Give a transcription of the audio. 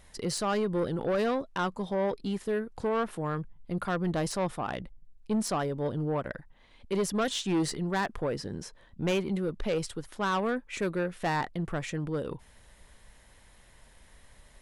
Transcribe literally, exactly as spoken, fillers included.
is soluble in oil, alcohol, ether, chloroform, and carbon disulfide, insoluble in water. It is much used in rat poisons, made into a paste with flour, sugar, fat, and Prussian blue.